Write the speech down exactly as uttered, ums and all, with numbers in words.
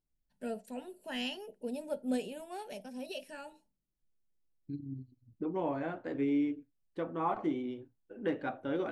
rồi phóng khoáng của nhân vật Mỹ luôn á, bạn có thấy vậy không? Ừ, đúng rồi á, tại vì trong đó thì đề cập tới gọi